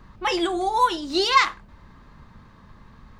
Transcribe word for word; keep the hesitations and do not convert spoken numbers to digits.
ไม่รู้เหี้ย